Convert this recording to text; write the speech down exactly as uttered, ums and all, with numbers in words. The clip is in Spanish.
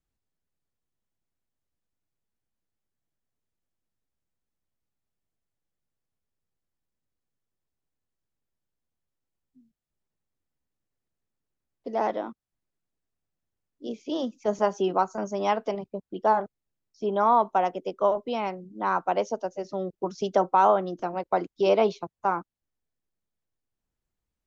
Claro. Y sí, o sea, si vas a enseñar tenés que explicar. Si no, para que te copien, nada, para eso te haces un cursito pago en internet cualquiera y ya está.